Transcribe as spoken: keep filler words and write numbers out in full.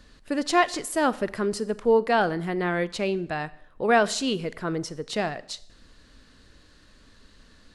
For the church itself had come to the poor girl in her narrow chamber, or else she had come into the church.